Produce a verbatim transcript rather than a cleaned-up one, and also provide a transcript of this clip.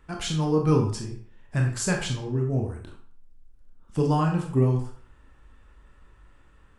exceptional ability, and exceptional reward. The line of growth